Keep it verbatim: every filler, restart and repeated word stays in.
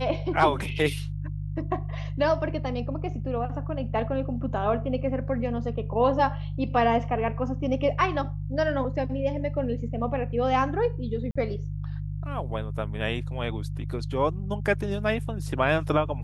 Ah, ok. No, porque también como que si tú lo vas a conectar con el computador, tiene que ser por yo no sé qué cosa, y para descargar cosas tiene que... Ay, no, no, no, no, usted a mí déjeme con el sistema operativo de Android y yo soy feliz. Ah, bueno, también hay como de gusticos. Yo nunca he tenido un iPhone, si me han entrado como